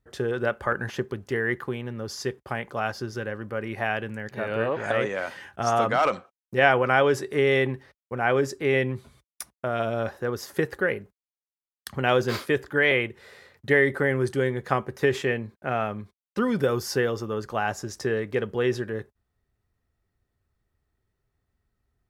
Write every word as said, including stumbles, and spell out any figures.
to that partnership with Dairy Queen and those sick pint glasses that everybody had in their cupboard. Yep. Right? Hell yeah, still um, got them. Yeah, when I was in when I was in uh, that was fifth grade. When I was in fifth grade, Dairy Queen was doing a competition um, through those sales of those glasses to get a blazer to